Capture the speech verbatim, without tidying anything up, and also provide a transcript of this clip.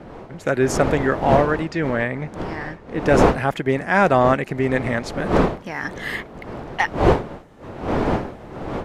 That is something you're already doing. Yeah. It doesn't have to be an add-on. It can be an enhancement. Yeah. Uh,